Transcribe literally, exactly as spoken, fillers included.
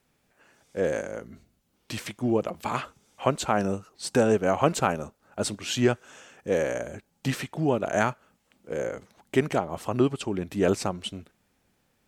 øh, de figurer, der var håndtegnet, stadig være håndtegnet. Altså som du siger, øh, de figurer, der er øh, genganger fra Nødpatruljen, de er alle sammen sådan